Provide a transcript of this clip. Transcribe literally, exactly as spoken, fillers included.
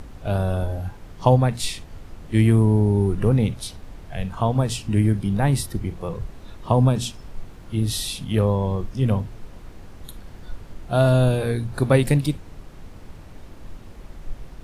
uh, how much do you donate, and how much do you be nice to people, how much is your, you know, uh, kebaikan kita